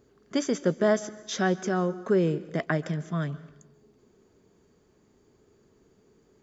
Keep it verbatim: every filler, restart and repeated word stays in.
This is the best chai tow kueh that I can find.